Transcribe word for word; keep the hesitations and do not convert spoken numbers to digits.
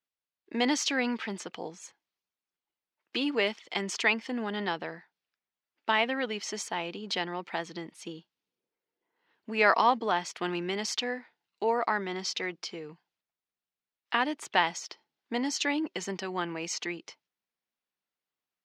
Ministering Principles. Be with and strengthen one another. By the Relief Society General Presidency. We are all blessed when we minister or are ministered to. At its best, ministering isn't a one-way street.